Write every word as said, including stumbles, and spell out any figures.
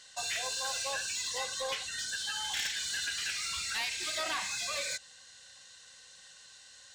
Naik motor lah.